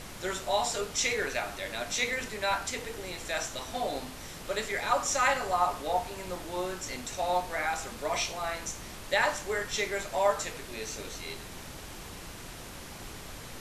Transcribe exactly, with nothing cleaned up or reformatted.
There's also chiggers out there. Now, chiggers do not typically infest the home, but if you're outside a lot, walking in the woods, in tall grass or brush lines, that's where chiggers are typically associated.